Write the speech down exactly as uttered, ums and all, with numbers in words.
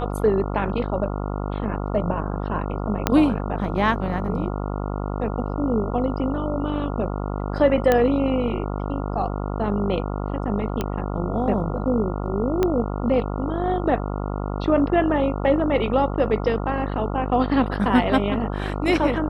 อบซื้อตามที่เขาแบบหาบใส่บ่าขายสมัยก่อนอะแบบหายากเลยนะตอนนี้แบบโอ้โหออริจินอลมากแบบเคยไปเจอที่ที่เกาะเสม็ดถ้าจำไม่ผิดค่ะแบบโอ้โหเด็ดมากแบบชวนเพื่อนไปไปเสม็ดอีกรอบเผื่อไปเจอป้าเขาป้าเขาหาบขายอะไรเงี้ยนี่เขาท